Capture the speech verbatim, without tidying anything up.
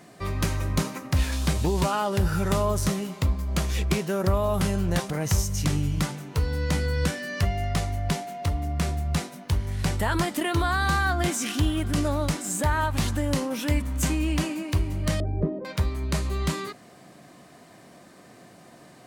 Бували грози і дороги непрості, та ми тримались гідно завжди у житті.